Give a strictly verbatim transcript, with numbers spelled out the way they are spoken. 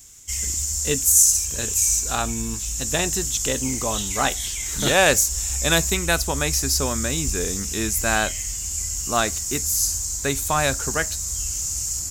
it's it's um, advantage getting gone right. Yes, and I think that's what makes it so amazing is that like it's they fire correct